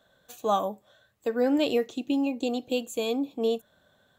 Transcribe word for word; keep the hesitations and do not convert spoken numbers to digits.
flow. The room that you're keeping your guinea pigs in needs